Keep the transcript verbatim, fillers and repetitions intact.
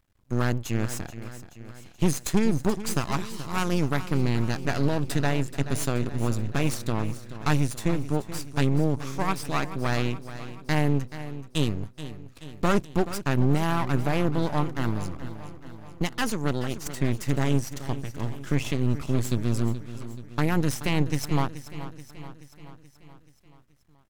Brad Jersak. His two books that I highly recommend that, that a lot of today's episode was based on are his two books, A More Christ-Like Way and In. Both books are now available on Amazon. Now, as it relates to today's topic of Christian inclusivism, I understand this might